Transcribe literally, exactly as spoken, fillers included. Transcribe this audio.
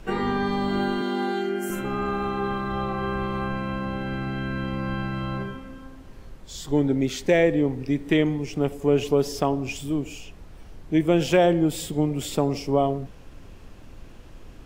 Segundo mistério, meditemos na flagelação de Jesus. Do Evangelho segundo São João.